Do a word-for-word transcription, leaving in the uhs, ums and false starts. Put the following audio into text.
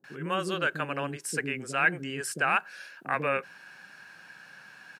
immer so, da kann man auch nichts dagegen sagen, die ist da, aber